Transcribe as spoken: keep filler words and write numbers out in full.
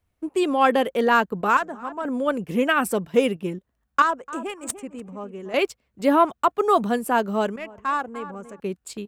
अन्तिम ऑर्डर अयलाक बाद हमर मोन घृणासँ भरि गेल। आब एहन स्थिति भऽ गेल अछि जे हम अपनो भनसाघरमे ठाढ़ नहि भऽ सकैत छी।